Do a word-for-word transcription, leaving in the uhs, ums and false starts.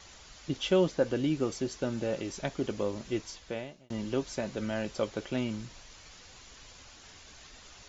It shows that the legal system there is equitable, it's fair, and it looks at the merits of the claim.